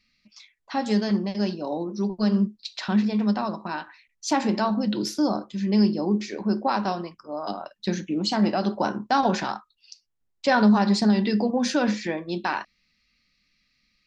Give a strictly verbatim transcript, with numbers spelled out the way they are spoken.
他觉得你那个油，如果你长时间这么倒的话，下水道会堵塞，就是那个油脂会挂到那个，就是比如下水道的管道上，这样的话就相当于对公共设施，你把